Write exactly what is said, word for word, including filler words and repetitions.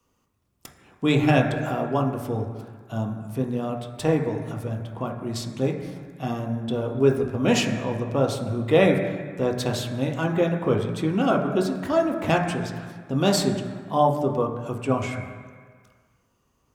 We had a wonderful um, vineyard table event quite recently, and uh, with the permission of the person who gave their testimony, I'm going to quote it to you now because it kind of captures the message of the book of Joshua.